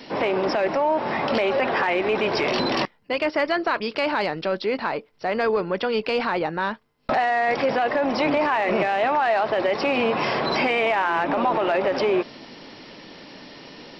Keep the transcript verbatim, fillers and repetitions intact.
四五歲都未識睇呢啲住。你嘅寫真集以機械人做主題，仔女會唔會中意機械人啊？誒、呃，其實佢唔中意機械人㗎，因為我仔仔中意車啊，咁我個女就中意。